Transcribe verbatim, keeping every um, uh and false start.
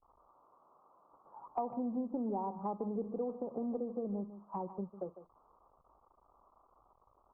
Auch in diesem Jahr haben wir große Unregelmäßigkeiten fest.